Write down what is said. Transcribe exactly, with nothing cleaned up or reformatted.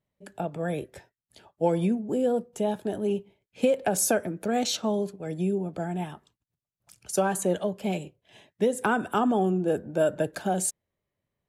a break, or you will definitely hit a certain threshold where you will burn out. So I said, okay, this I'm I'm on the the the cusp